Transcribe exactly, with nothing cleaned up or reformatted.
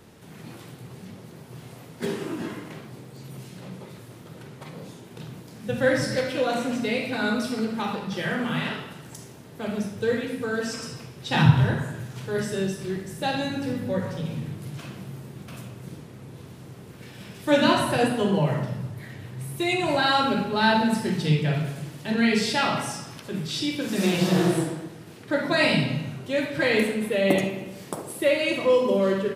The first scripture lesson today comes from the prophet Jeremiah, from his thirty-first chapter, verses seven through fourteen. For thus says the Lord, sing aloud with gladness for Jacob, and raise shouts for the chief of the nations. Proclaim, give praise, and say, save, O Lord, your